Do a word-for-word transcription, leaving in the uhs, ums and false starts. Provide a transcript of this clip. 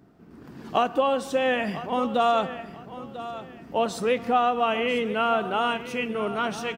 A to se onda oslikava i na načinu našeg